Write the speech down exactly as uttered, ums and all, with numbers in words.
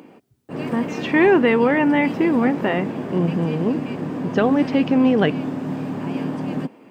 That's true. They were in there too, weren't they? Mm-hmm. It's only taken me like